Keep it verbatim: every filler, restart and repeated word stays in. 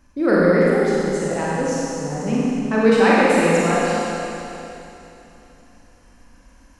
You are very fortunate, said Athos, laughing. I wish I could say as much.